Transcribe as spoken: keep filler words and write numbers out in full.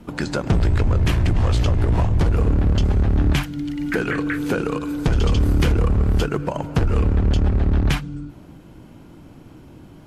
Pakistan no think I'm a bit too much talk about better, better, better, better, better, better bomb, better.